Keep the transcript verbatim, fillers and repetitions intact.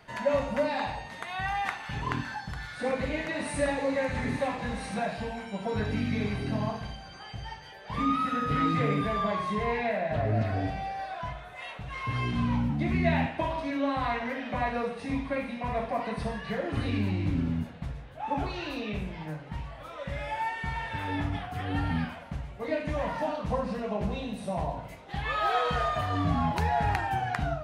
Yo, Brad. So to end this set, we're going to do something special before the D Js come. Peace to the D Js, everybody. Yeah. Give me that funky line written by those two crazy motherfuckers from Jersey. Queen. We're going to do a funk version of a Ween song.